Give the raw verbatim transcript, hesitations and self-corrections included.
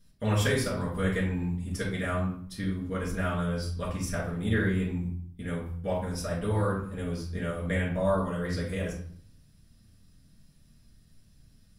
I want to show you something real quick. And he took me down to what is now known as Lucky's Taproom and Eatery, and, you know, walked in the side door, and it was, you know, a abandoned bar or whatever. He's like, hey,